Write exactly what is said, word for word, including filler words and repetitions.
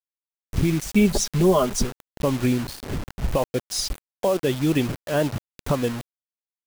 He receives no answer from dreams, prophets, or the Urim and Thummim.